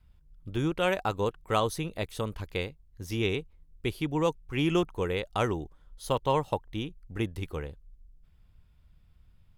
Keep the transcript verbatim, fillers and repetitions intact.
দুয়োটাৰে আগত crouching action থাকে যিয়ে পেশীবোৰক প্ৰি-লোড কৰে আৰু শ্বটৰ শক্তি বৃদ্ধি কৰে।